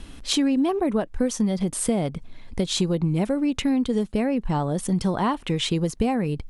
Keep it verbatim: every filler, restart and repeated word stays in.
She remembered what Percinet had said, that she would never return to the fairy palace until after she was buried.